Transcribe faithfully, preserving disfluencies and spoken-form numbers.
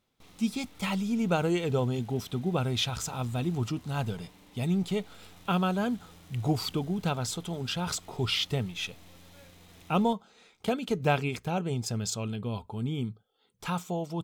دیگه دلیلی برای ادامه گفتگو برای شخص اولی وجود نداره. یعنی اینکه عملاً گفتگو توسط اون شخص کشته میشه. اما کمی که دقیق تر به این سه مثال نگاه کنیم، تفاوت